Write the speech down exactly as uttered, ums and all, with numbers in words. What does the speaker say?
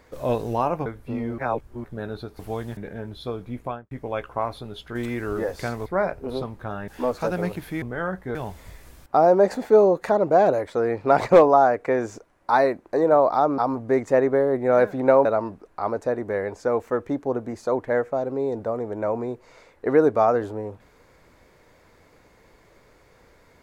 A lot of you how movement is it's avoiding, and so do you find people like crossing the street or yes. kind of a threat mm-hmm. of some kind? Most How does that make you feel? America? Feel? Uh, it makes me feel kind of bad, actually. Not gonna lie, because I, you know, I'm I'm a big teddy bear. You know, yeah. if you know that I'm I'm a teddy bear, and so for people to be so terrified of me and don't even know me, it really bothers me.